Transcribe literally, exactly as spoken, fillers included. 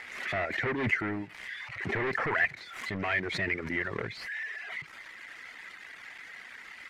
uh, totally true, and totally correct in my understanding of the universe.